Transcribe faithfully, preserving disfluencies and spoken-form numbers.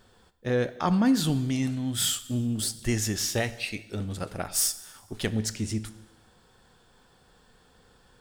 É, há mais ou menos uns dezessete anos atrás, o que é muito esquisito.